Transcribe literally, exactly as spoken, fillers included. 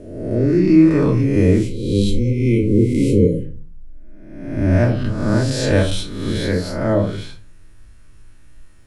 And I have six hours.